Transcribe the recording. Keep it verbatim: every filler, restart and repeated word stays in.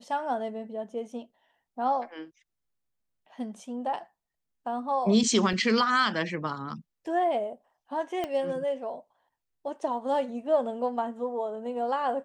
香港那边比较接近，然后嗯，很清淡，然后你喜欢吃辣的是吧？对，然后这边的嗯。那种，我找不到一个能够满足我的那个辣的